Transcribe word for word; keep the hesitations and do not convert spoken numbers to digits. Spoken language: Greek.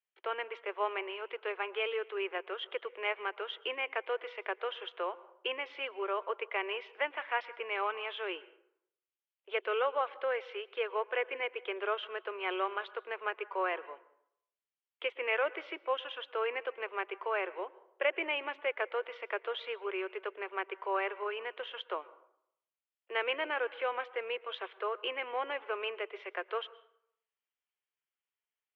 Τον εμπιστευόμενοι ότι το Ευαγγέλιο του Ύδατος και του Πνεύματος είναι εκατό τοις εκατό σωστό, είναι σίγουρο ότι κανείς δεν θα χάσει την αιώνια ζωή. Για το λόγο αυτό εσύ και εγώ πρέπει να επικεντρώσουμε το μυαλό μας στο πνευματικό έργο. Και στην ερώτηση πόσο σωστό είναι το πνευματικό έργο, πρέπει να είμαστε εκατό τοις εκατό σίγουροι ότι το πνευματικό έργο είναι το σωστό. Να μην αναρωτιόμαστε μήπως αυτό είναι μόνο εβδομήντα τοις εκατό